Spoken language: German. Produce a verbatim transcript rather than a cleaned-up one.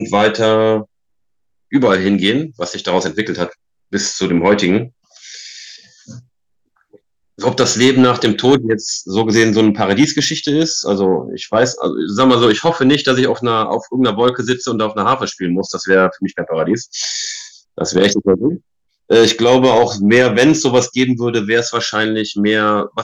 weiter überall hingehen, was sich daraus entwickelt hat, bis zu dem heutigen. Ob das Leben nach dem Tod jetzt so gesehen so eine Paradiesgeschichte ist, also ich weiß, also ich sag mal so, ich hoffe nicht, dass ich auf einer auf irgendeiner Wolke sitze und auf einer Harfe spielen muss. Das wäre für mich kein Paradies. Das wäre echt nicht mal gut. Äh, ich glaube auch mehr, wenn es sowas geben würde, wäre es wahrscheinlich mehr, was